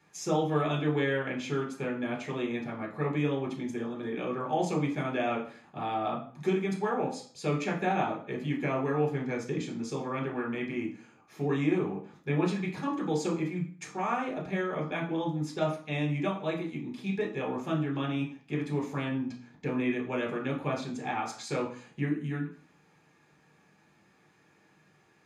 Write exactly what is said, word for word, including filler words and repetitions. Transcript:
silver underwear and shirts that are naturally antimicrobial, which means they eliminate odor. Also, we found out uh, good against werewolves. So check that out. If you've got a werewolf infestation, the silver underwear may be for you. They want you to be comfortable. So if you try a pair of Mack Weldon stuff and you don't like it, you can keep it. They'll refund your money, give it to a friend, donate it, whatever. No questions asked. So you're you're